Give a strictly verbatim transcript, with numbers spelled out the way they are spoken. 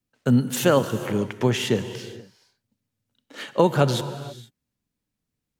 een felgekleurd pochet. Ook hadden ze